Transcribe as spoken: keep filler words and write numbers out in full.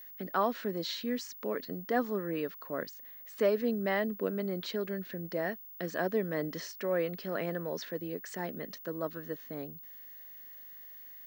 And all for the sheer sport and devilry, of course, saving men, women, and children from death, as other men destroy and kill animals for the excitement, the love of the thing.